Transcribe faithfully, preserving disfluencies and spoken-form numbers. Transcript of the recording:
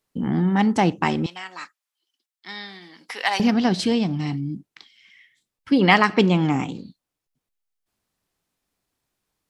อืม มั่นใจไปไม่น่ารัก อืม คืออะไรที่ทำให้เราเชื่ออย่างงั้น? ผู้หญิงน่ารักเป็นยังไง?